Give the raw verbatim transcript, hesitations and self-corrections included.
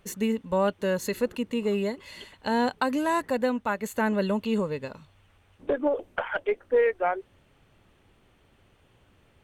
ਇਸ ਦੀ ਬਹੁਤ ਸਿਫਤ ਕੀਤੀ ਗਈ ਹੈ। ਅਗਲਾ ਕਦਮ ਪਾਕਿਸਤਾਨ ਵੱਲੋਂ ਕੀ ਹੋਵੇਗਾ? ਦੇਖੋ, ਇੱਕ ਤੇ ਗੱਲ